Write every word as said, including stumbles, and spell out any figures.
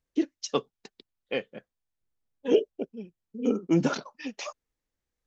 切られちゃって。うん、だから